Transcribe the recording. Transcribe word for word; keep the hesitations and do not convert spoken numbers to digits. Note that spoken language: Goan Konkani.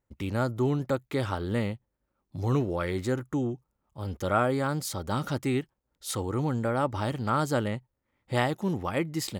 कॅन्टिनांत दोन टक्के हाल्लें म्हूण वॉयेजर टू अंतराळ यान सदांखातीर सौर मंडळाभायर ना जालें हें आयकून वायट दिसलें.